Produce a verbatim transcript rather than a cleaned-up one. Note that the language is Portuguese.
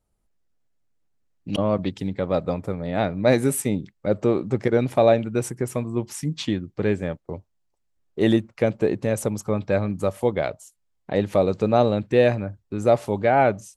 Não, biquíni cavadão também. Ah, mas assim, eu tô, tô querendo falar ainda dessa questão do duplo sentido. Por exemplo, ele canta, ele tem essa música Lanterna dos Afogados. Aí ele fala, eu tô na lanterna dos afogados.